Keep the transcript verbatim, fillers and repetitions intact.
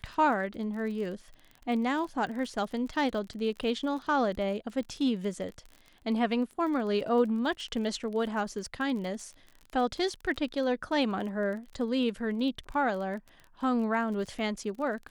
hard in her youth, and now thought herself entitled to the occasional holiday of a tea visit, and having formerly owed much to Mister Woodhouse's kindness, felt his particular claim on her to leave her neat parlour, hung round with fancy work,